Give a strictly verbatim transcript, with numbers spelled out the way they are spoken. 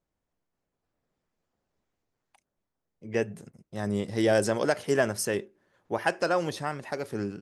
جدا. يعني هي زي ما اقولك حيلة نفسية. وحتى لو مش هعمل حاجة في